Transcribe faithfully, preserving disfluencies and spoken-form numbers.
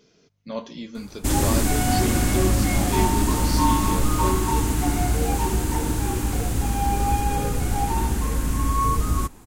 Not even the tribal chieftains are able to see him.